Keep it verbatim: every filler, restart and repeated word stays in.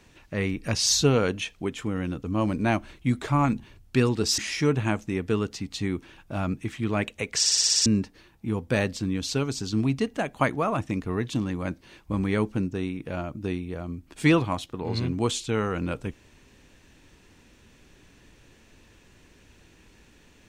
a, a surge, which we're in at the moment. Now, you can't build a, should have the ability to, um, if you like, extend your beds and your services. And we did that quite well, I think, originally when, when we opened the, uh, the um, field hospitals mm-hmm. in Worcester and at the